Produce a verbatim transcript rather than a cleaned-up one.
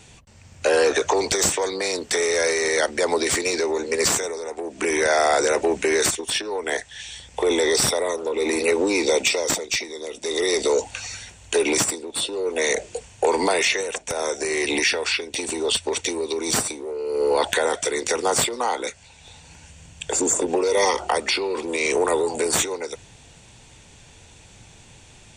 eh, che contestualmente eh, abbiamo definito con il Ministero della Pubblica, della Pubblica Istruzione quelle che saranno le linee guida già sancite nel decreto per l'istituzione ormai certa del liceo scientifico sportivo turistico a carattere internazionale. Si stipulerà a giorni una convenzione